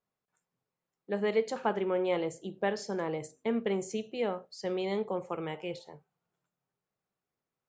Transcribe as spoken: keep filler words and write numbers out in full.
Los derechos patrimoniales y personales, en principio, se miden conforme aquella.